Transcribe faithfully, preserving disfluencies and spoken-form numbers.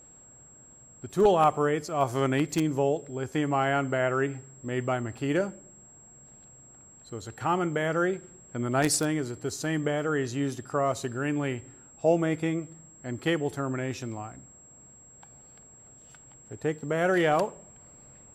The tool operates off of an eighteen volt lithium-ion battery made by Makita. So it's a common battery, and the nice thing is that this same battery is used across a Greenlee hole making and cable termination line. If I take the battery out,